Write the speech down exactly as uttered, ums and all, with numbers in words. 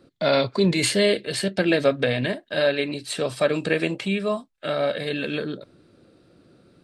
Eh, quindi se, se per lei va bene, eh, le inizio a fare un preventivo, eh, e l- l-